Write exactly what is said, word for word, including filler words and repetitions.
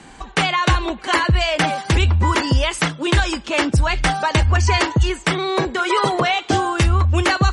Big booty, yes, we know you can't work, but the question is, mm, do you work?